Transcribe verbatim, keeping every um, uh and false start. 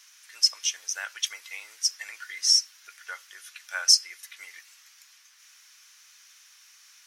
Consumption is that which maintains and increases the productive capacity of the community.